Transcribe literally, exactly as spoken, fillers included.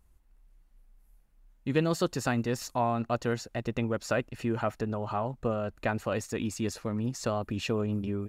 You can also design this on others editing website if you have the know-how, but Canva is the easiest for me, so I'll be showing you